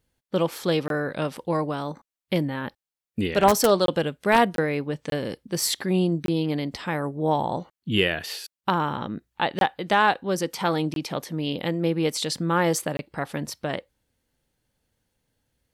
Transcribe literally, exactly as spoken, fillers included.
little flavor of Orwell in that. Yeah. But also a little bit of Bradbury with the, the screen being an entire wall. Yes. Um, I, that that was a telling detail to me, and maybe it's just my aesthetic preference, but